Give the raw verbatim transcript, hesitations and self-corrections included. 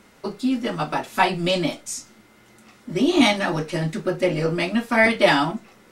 I'll give them about five minutes. Then I would tell them to put their little magnifier down